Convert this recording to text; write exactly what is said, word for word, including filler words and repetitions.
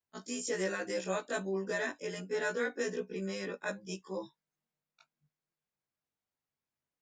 noticia de la derrota búlgara, el emperador Pedro primero abdicó.